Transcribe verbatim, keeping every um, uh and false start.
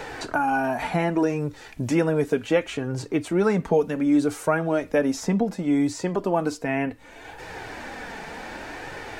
uh, handling, dealing with objections, it's really important that we use a framework that is simple to use, simple to understand,